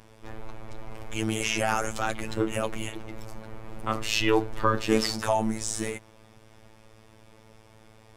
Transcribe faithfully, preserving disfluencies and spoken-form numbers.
Give me a shout if I can help you. Um, shield purchase. You can call me Zig.